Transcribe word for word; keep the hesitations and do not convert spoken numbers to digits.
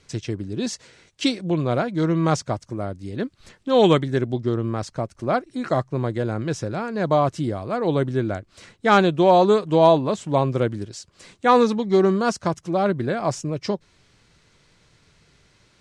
seçebiliriz ki bunlara görünmez katkılar diyelim. Ne olabilir bu görünmez katkılar? İlk aklıma gelen mesela nebati yağlar olabilirler. Yani doğalı doğalla sulandırabiliriz. Yalnız bu görünmez katkılar bile aslında çok